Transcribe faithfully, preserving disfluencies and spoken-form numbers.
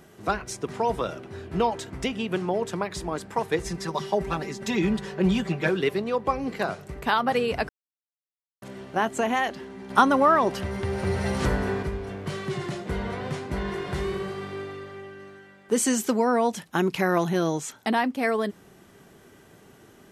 That's the proverb. Not dig even more to maximise profits until the whole planet is doomed and you can go live in your bunker. Comedy. That's ahead on The World. This is The World. I'm Carol Hills. And I'm Carolyn.